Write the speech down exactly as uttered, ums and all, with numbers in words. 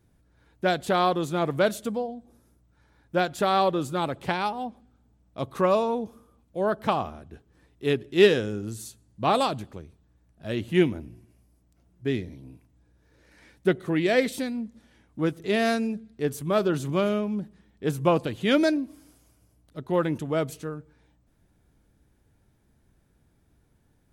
That child is not a vegetable. That child is not a cow, a crow, or a cod. It is, biologically, a human being. The creation within its mother's womb is both a human, according to Webster,